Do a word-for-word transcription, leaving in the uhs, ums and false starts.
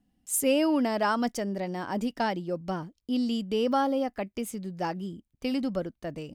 ಸೇಉಣ ರಾಮಚಂದ್ರನ ಅಧಿಕಾರಿಯೊಬ್ಬ ಇಲ್ಲಿ ದೇವಾಲಯ ಕಟ್ಟಿಸಿದುದಾಗಿ ತಿಳಿದುಬರುತ್ತದೆ.